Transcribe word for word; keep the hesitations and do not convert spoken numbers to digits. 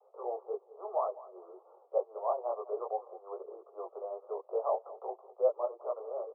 tools that you might use, that you might have available to you at A P O Financial to help people keep that money coming in